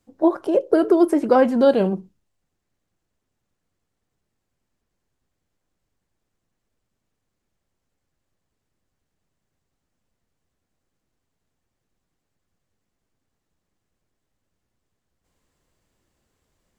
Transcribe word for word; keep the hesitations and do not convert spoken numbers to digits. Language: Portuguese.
Por que tanto vocês gostam de dorama?